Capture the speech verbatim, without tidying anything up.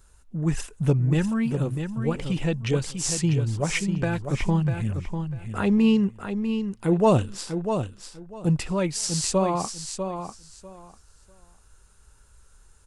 With the memory the of memory what he had just he had seen just rushing seen back, rushing upon, back him. upon him. I mean, I mean, I was, I was, I was until I until saw, I saw. saw